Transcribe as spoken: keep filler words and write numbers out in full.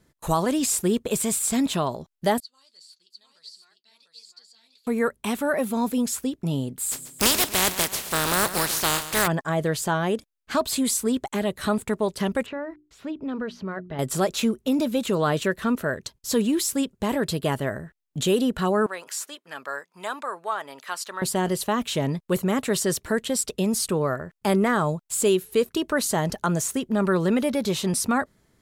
Quality sleep is essential. That's why the Sleep Number Smart Bed is designed for your ever-evolving sleep needs. Need a bed that's firmer or softer on either side? Helps you sleep at a comfortable temperature? Sleep Number Smart Beds let you individualize your comfort, so you sleep better together. J D Power ranks Sleep Number number one in customer satisfaction with mattresses purchased in-store. And now, save fifty percent on the Sleep Number Limited Edition Smart